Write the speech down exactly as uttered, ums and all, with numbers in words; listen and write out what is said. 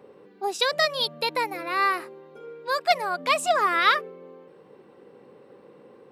お外に行ってたなら僕のお菓子は？